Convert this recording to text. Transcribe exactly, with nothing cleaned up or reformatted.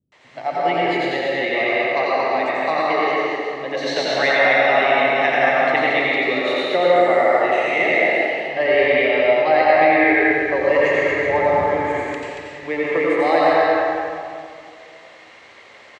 I believe this is meant to be like a pocket, and this is some brand I had an opportunity to start a fire this year. A uh, Blackbeard electric waterproof windproof light.